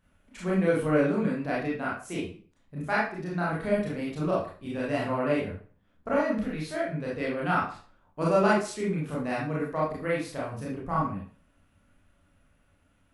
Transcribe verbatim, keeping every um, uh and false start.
Which windows were illumined I did not see. In fact, it did not occur to me to look, either then or later. But I am pretty certain that they were not, or the light streaming from them would have brought the gravestones into prominence.